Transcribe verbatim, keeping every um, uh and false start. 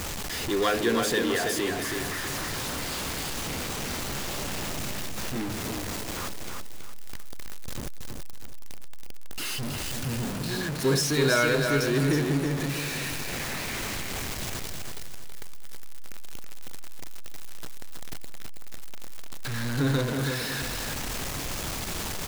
Igual yo no sería así. Pues sí, la verdad es que sí.